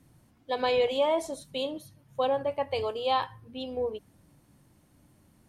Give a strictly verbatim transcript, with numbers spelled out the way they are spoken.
La mayoría de sus films fueron de categoría B-movie.